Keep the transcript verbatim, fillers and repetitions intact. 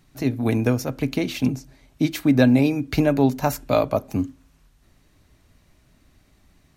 Windows applications, each with their name pinnable taskbar button.